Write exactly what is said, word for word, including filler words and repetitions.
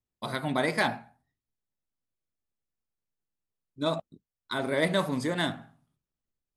¿Baja con pareja? No, al revés no funciona.